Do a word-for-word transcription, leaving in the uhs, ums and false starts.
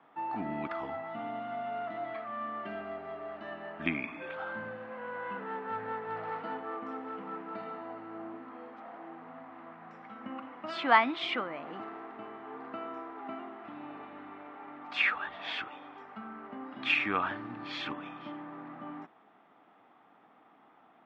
骨头绿了。泉水，泉水，泉水。